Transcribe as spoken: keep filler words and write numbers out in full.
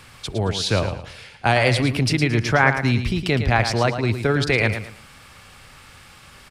or so. Uh, as we continue to track the peak impacts likely Thursday and